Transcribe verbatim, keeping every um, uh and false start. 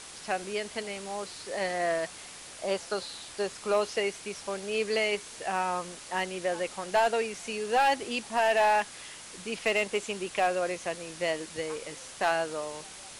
También tenemos eh, estos desgloses disponibles um, a nivel de condado y ciudad y para diferentes indicadores a nivel de estado.